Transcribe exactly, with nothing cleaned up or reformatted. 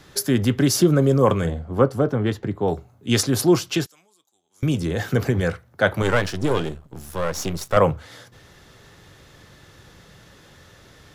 Депрессивно-минорные. Вот в этом весь прикол. Если слушать чисто музыку в миди, например, как мы раньше делали в семьдесят втором,